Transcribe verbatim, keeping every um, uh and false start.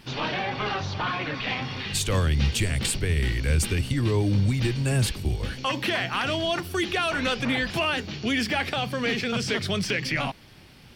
Whatever a spider can. Starring Jack Spade as the hero we didn't ask for. Okay, I don't want to freak out or nothing here, but we just got confirmation of the six one six, y'all.